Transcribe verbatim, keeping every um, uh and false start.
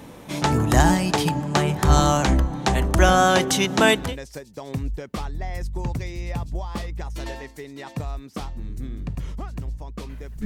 You light in my heart and bright in my day. Laisse donc te pas laisse courir à boire car ça devait finir comme ça. Mm-hmm. Un enfant comme de